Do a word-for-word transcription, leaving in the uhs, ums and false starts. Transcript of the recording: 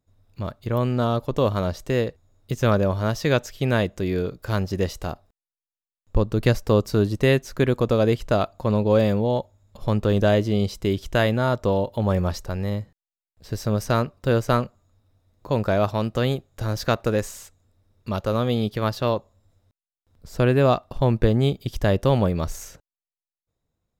まあ、いろんなことを話して、いつまでも話が尽きないという感じでした。ポッドキャストを通じて作ることができたこのご縁を本当に大事にしていきたいなと思いましたね。すすむさん、とよさん、今回は本当に楽しかったです。また飲みに行きましょう。それでは本編に行きたいと思います。